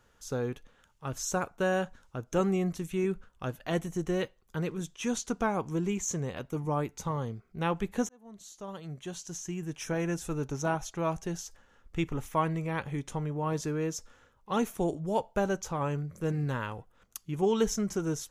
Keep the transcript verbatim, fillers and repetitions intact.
episode. I've sat there, I've done the interview, I've edited it, and it was just about releasing it at the right time. Now, because everyone's starting just to see the trailers for The Disaster Artist, people are finding out who Tommy Wiseau is, I thought what better time than now. You've all listened to this